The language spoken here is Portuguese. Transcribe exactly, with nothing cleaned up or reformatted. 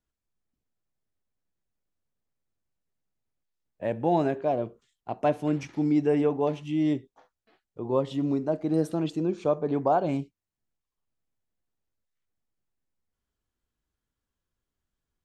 É bom, né, cara? Rapaz, falando de comida aí, eu gosto de. Eu gosto de ir muito daquele restaurante que tem no shopping ali, o Bahrein.